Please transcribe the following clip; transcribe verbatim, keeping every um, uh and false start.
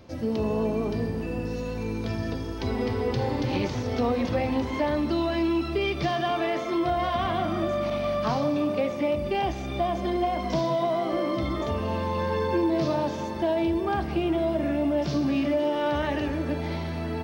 Estoy pensando en ti cada vez más, aunque sé que estás lejos. Me basta imaginarme tu mirar